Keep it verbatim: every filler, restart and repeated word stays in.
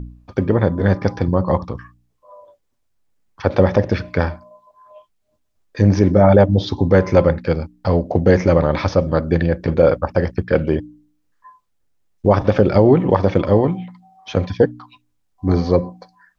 أصل الجبن الدنيا هتكتل معاك أكتر، فأنت محتاج تفكها. انزل بقى عليها بنص كوباية لبن كده أو كوباية لبن على حسب ما الدنيا تبدأ محتاجة تفك قد إيه. واحدة في الأول واحدة في الأول عشان تفك. بالظبط.